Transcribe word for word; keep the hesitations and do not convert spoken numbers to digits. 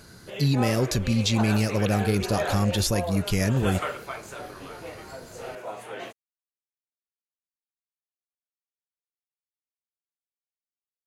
email to b g mania at level down games dot com just like you can. Where